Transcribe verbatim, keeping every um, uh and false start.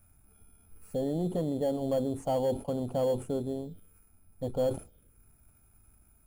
شنیدی که میگن اومدیم ثواب کنیم کباب شدیم؟ حکایت